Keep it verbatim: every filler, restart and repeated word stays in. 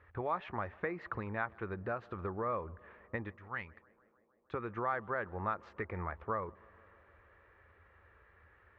to wash my face clean after the dust of the road, and to drink, so the dry bread will not stick in my throat.